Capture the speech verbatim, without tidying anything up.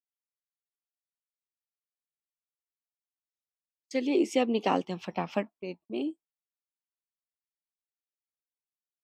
चलिए इसे अब निकालते हैं फटाफट प्लेट में।